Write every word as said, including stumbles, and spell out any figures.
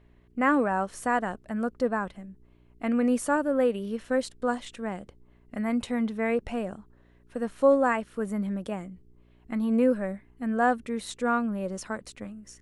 Now Ralph sat up and looked about him, and when he saw the lady he first blushed red, and then turned very pale, for the full life was in him again, and he knew her, and love drew strongly at his heartstrings.